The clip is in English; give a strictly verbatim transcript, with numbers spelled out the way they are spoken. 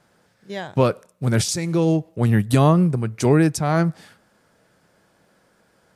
Yeah. But when they're single, when you're young, the majority of the time,